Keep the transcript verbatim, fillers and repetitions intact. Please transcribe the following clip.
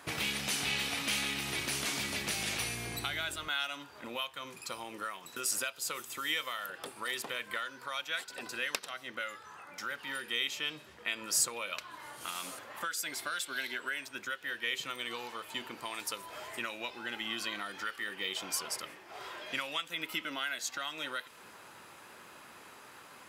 Hi guys, I'm Adam, and welcome to Homegrown. This is episode three of our raised bed garden project, and today we're talking about drip irrigation and the soil. Um, first things first, we're going to get right into the drip irrigation. I'm going to go over a few components of, you know, what we're going to be using in our drip irrigation system. You know, one thing to keep in mind, I strongly recommend